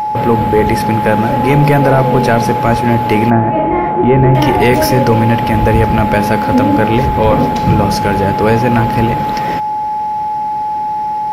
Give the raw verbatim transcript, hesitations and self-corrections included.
आप लोग बेट स्पिन करना। गेम के अंदर आपको चार से पाँच मिनट टिकना है, ये नहीं कि एक से दो मिनट के अंदर ही अपना पैसा ख़त्म कर ले और लॉस कर जाए, तो ऐसे ना खेले।